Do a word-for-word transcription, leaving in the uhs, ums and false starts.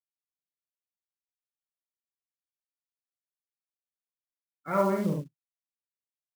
Ah, bueno.